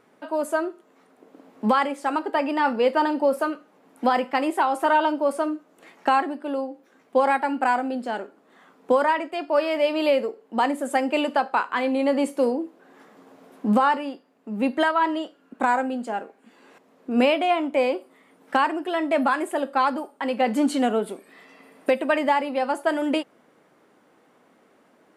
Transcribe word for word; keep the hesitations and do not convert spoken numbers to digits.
కోసం, వారి శ్రమకు తగిన వేతనం కోసం, వారి కనీస అవసరాల కోసం కార్మికులు పోరాటం ప్రారంభించారు. పోరాడితే పోయేదేమీ లేదు, బానిస సంఖ్యలు తప్ప అని నినదిస్తూ వారి విప్లవాన్ని ప్రారంభించారు. మేడే అంటే కార్మికులంటే బానిసలు కాదు అని గర్జించిన రోజు. పెట్టుబడిదారీ వ్యవస్థ నుండి